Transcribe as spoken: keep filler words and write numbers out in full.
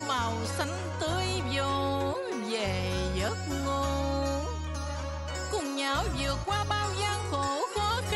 màu xanh tươi vỗ về giấc ngủ, cùng nhau vượt qua bao gian khổ khó